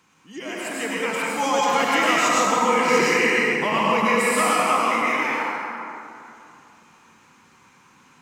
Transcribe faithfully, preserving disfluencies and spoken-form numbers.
Если бы Господь хотел, чтобы мы жили, Он бы не создал меня.